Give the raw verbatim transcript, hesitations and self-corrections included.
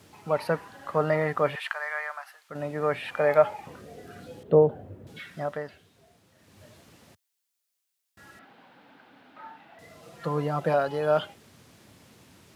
WhatsApp खोलने की कोशिश करेगा या मैसेज पढ़ने की कोशिश करेगा। तो यहाँ पे तो यहाँ पे आ जाएगा